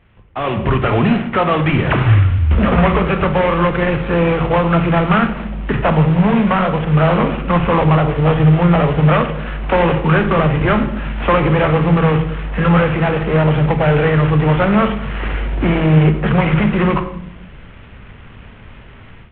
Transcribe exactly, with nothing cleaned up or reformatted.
Al protagonista del día. Muy contento por lo que es eh, jugar una final más. Estamos muy mal acostumbrados, no solo mal acostumbrados, sino muy mal acostumbrados. Todos los culés, toda la afición. Solo hay que mirar los números, el número de finales que llevamos en Copa del Rey en los últimos años. Y es muy difícil y muy